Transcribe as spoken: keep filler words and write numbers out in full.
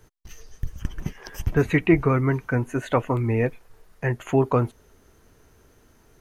The city government consists of a mayor and four councillors.